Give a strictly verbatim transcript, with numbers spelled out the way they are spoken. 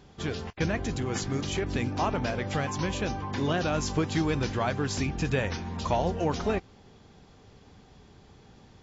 connected to a smooth shifting automatic transmission. Let us put you in the driver's seat today. Call or click